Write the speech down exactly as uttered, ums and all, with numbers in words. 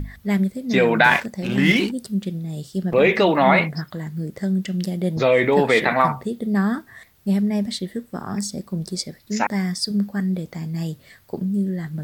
Làm như thế nào triều đại có thể Lý cái chương trình này khi mà với câu nói hoặc là người thân trong gia đình rời đô về Thăng Long cần thiết đến nó? Ngày hôm nay bác sĩ Phước Võ sẽ cùng chia sẻ với chúng ta xung quanh đề tài này cũng như là